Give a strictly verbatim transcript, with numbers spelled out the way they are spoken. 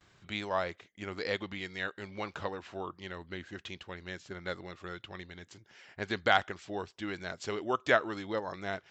be like, you know, the egg would be in there in one color for, you know, maybe fifteen, twenty minutes, then another one for another twenty minutes, and, and then back and forth doing that. So it worked out really well on that.